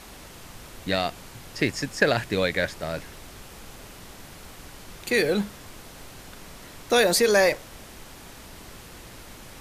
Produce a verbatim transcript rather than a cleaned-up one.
Ja siitä sit se lähti oikeastaan. Kyllä. Toi on silleen...